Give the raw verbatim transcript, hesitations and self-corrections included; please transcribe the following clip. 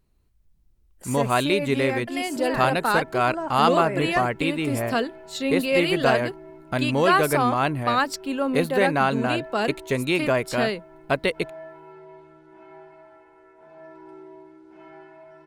ਮੋਹਾਲੀ ਜ਼ਿਲ੍ਹੇ ਵਿੱਚ ਸਥਾਨਕ ਸਰਕਾਰ ਆਮ ਆਦਮੀ ਪਾਰਟੀ ਦੀ ਹੈ। ਇਸ ਦੀ ਵਿਧਾਇਕ ਅਨਮੋਲ ਗਗਨ ਮਾਨ ਹੈ। ਇਸ ਦੇ ਨਾਲ ਨਾਲ ਇੱਕ ਚੰਗੀ ਗਾਇਕਾ ਅਤੇ ਇੱਕ